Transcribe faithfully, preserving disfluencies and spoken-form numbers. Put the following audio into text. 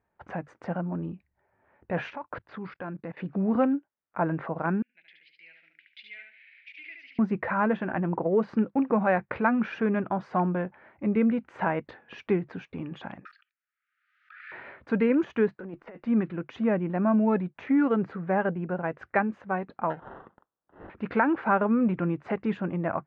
Hochzeitszeremonie. Der Schockzustand der Figuren, allen voran natürlich der von Cloutier, spiegelt sich musikalisch in einem großen, ungeheuer klangschönen Ensemble, in dem die Zeit stillzustehen scheint. Zudem stößt Donizetti mit Lucia di Lammermoor die Türen zu Verdi bereits ganz weit auf. Die Klangfarben, die Donizetti schon in der